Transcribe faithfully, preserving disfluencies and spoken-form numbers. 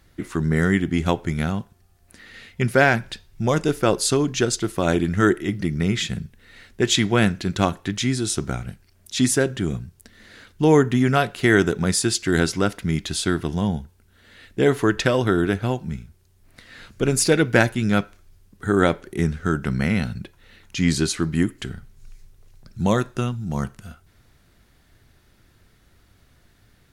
for Mary to be helping out. In fact, Martha felt so justified in her indignation that she went and talked to Jesus about it. She said to him, "Lord, do you not care that my sister has left me to serve alone? Therefore tell her to help me." But instead of backing up her up in her demand, Jesus rebuked her. "Martha, Martha."